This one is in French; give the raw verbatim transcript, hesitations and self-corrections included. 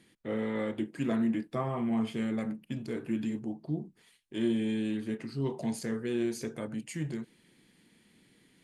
Euh, depuis la nuit de temps, moi, j'ai l'habitude de lire beaucoup et j'ai toujours conservé cette habitude.